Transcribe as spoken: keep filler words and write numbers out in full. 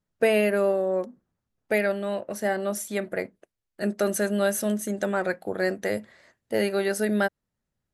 pero, pero no, o sea, no siempre. Entonces no es un síntoma recurrente. Te digo, yo soy más